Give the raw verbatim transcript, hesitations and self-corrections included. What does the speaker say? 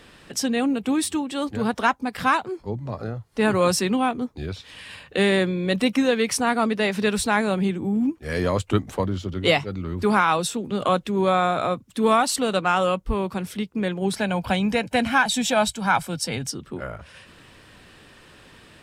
altid nævne, når du er i studiet. Ja. Du har dræbt makrellen. Åbenbart, ja. Det har du også indrømmet. Yes. Øh, men det gider vi ikke snakke om i dag, for det har du snakket om hele ugen. Ja, jeg er også dømt for det, så det kan ja, det løbe. Du har afsonet, og du har, og du har også slået dig meget op på konflikten mellem Rusland og Ukraine. Den, den har, synes jeg også, du har fået taletid på. Ja.